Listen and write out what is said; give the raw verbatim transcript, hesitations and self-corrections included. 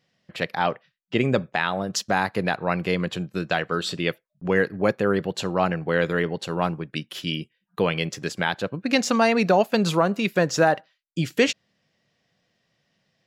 check out. Getting the balance back in that run game in terms of the diversity of where what they're able to run and where they're able to run would be key going into this matchup up against the Miami Dolphins run defense that efficient